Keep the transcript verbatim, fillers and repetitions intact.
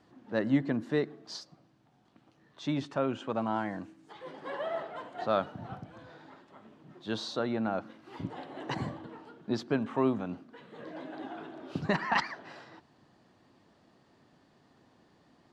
that you can fix cheese toast with an iron. So, just so you know, it's been proven.